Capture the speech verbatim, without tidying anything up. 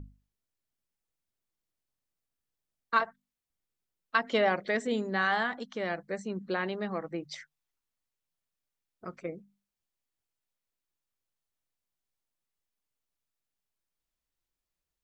A, a quedarte sin nada y quedarte sin plan y mejor dicho. Ok.